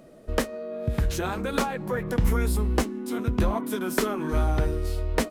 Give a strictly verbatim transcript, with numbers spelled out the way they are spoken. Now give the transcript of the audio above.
Shine the light, break the prism, turn the dark to the sunrise.